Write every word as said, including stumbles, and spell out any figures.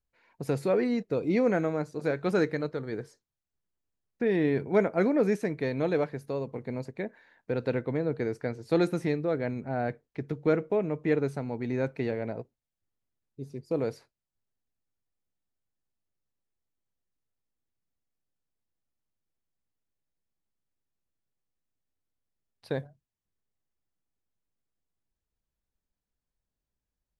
O sea, suavito. Y una nomás. O sea, cosa de que no te olvides. Sí, bueno, algunos dicen que no le bajes todo porque no sé qué, pero te recomiendo que descanses. Solo está haciendo a, gan- a que tu cuerpo no pierda esa movilidad que ya ha ganado. Y sí, solo eso. Sí.